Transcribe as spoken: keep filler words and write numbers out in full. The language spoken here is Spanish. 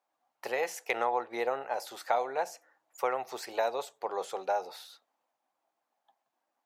Tres que no volvieron a sus jaulas fueron fusilados por los soldados.